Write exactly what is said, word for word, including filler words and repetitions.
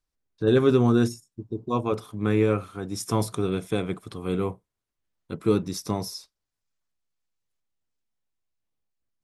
J'allais vous demander c'était quoi votre meilleure distance que vous avez fait avec votre vélo, la plus haute distance.